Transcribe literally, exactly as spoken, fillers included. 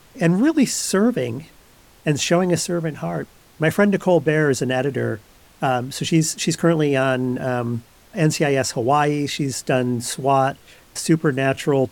and really serving and showing a servant heart. My friend Nicole Baer is an editor. Um, so she's she's currently on um, N C I S Hawaii. She's done SWAT, Supernatural,